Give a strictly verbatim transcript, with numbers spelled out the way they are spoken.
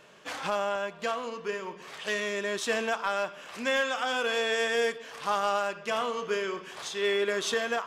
ها قلبي وحيل شلعة من العريق، ها قلبي وشيل شلعة